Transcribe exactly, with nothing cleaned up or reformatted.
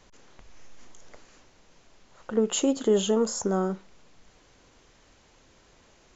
включить режим сна